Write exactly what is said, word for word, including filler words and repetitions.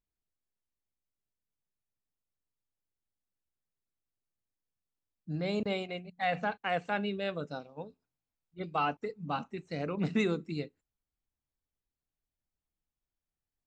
नहीं नहीं नहीं नहीं, ऐसा ऐसा नहीं, मैं बता रहा हूँ। ये बातें बातें शहरों में भी होती है।